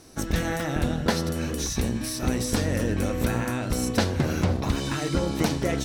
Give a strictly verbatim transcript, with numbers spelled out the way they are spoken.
It's past since I said a vast, but I don't think that